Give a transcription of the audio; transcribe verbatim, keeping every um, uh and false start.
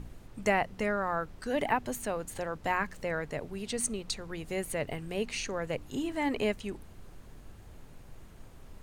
that there are good episodes that are back there that we just need to revisit and make sure that even if you